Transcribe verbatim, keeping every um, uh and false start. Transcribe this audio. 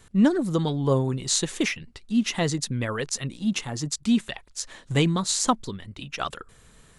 None of them alone is sufficient. Each has its merits and each has its defects. They must supplement each other.